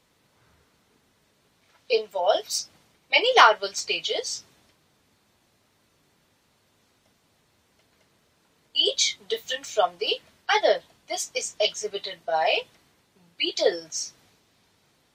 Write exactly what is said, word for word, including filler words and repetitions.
involves many larval stages, each different from the other. This is exhibited by beetles.